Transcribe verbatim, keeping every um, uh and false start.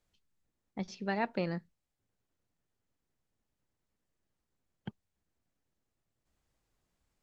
Acho que vale a pena.